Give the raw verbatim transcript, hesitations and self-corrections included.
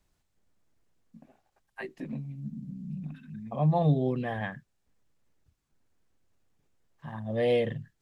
Ahí ten- Vamos una. A ver.